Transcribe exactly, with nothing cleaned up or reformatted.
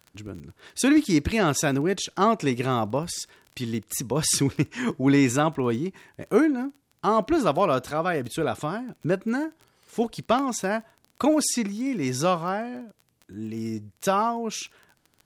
Celui qui est pris en sandwich entre les grands boss puis les petits boss ou les, ou les employés, bien, eux, là, en plus d'avoir leur travail habituel à faire, maintenant, il faut qu'ils pensent à concilier les horaires, les tâches,